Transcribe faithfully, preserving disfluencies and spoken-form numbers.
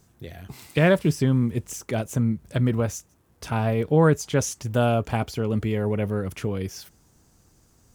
Yeah. yeah. I'd have to assume it's got some a Midwest tie, or it's just the Pabst or Olympia or whatever of choice.